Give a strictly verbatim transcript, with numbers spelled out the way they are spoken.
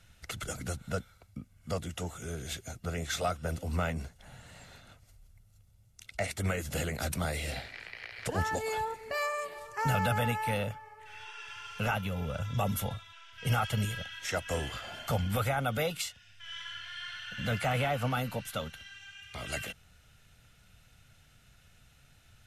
Dat, dat, dat, dat u toch uh, erin geslaagd bent om mijn echte mededeling uit mij uh, te ontlokken. Nou, daar ben ik uh, radioman uh, voor. In hart en nieren. Chapeau. Kom, we gaan naar Beeks. Dan krijg jij van mij een kopstoot. Nou, lekker.